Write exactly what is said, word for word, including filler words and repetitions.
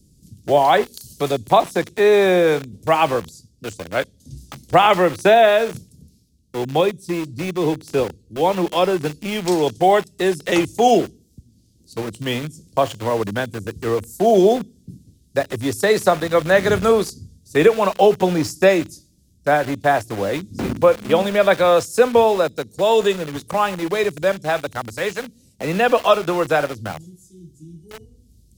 Why? For the pasuk in Proverbs, understand, right? Proverbs says, one who utters an evil report is a fool. So which means, Pasha Kamar, what he meant is that you're a fool, that if you say something of negative news, so he didn't want to openly state that he passed away, but he only made like a symbol at the clothing, and he was crying, and he waited for them to have the conversation, and he never uttered the words out of his mouth.